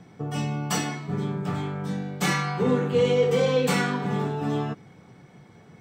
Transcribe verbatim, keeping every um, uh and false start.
Porque veio amor.